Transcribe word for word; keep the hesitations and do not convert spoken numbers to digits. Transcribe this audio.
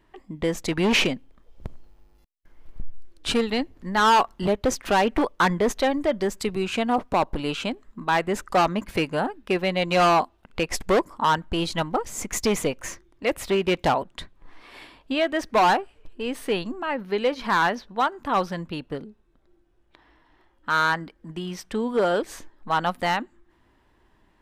distribution. Children, now let us try to understand the distribution of population by this comic figure given in your textbook on page number sixty-six. Let's read it out. Here this boy is saying my village has one thousand people, and these two girls, one of them